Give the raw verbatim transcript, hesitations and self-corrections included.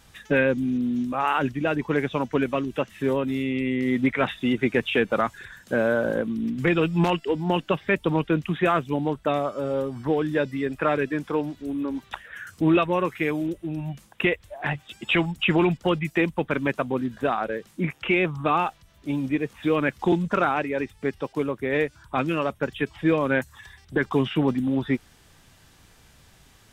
ehm, al di là di quelle che sono poi le valutazioni di classifica eccetera, eh, vedo molto, molto affetto, molto entusiasmo, molta eh, voglia di entrare dentro un, un, un lavoro che, un, un, che eh, c'è un, ci vuole un po' di tempo per metabolizzare, il che va in direzione contraria rispetto a quello che è almeno la percezione del consumo di musica